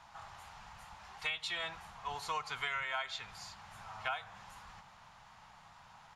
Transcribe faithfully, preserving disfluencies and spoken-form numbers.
tension, all sorts of variations, okay?